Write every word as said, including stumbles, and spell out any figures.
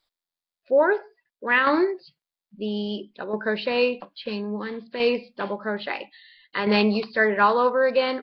fourth round, the double crochet, chain one space, double crochet, and then you start it all over again